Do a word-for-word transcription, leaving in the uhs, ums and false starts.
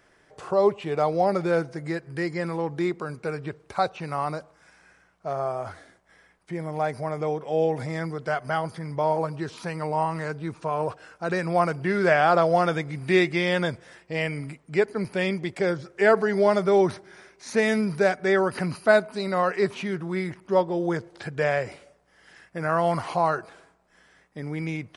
approach it. I wanted to, to get dig in a little deeper instead of just touching on it. Uh, feeling like one of those old hymns with that bouncing ball and just sing along as you fall. I didn't want to do that. I wanted to dig in and, and get some things, because every one of those sins that they were confessing are issues we struggle with today in our own heart. And we need